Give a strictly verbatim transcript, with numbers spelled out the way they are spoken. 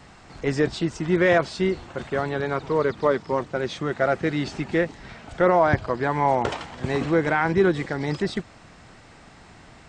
esercizi diversi, perché ogni allenatore poi porta le sue caratteristiche, però ecco, abbiamo nei due grandi logicamente si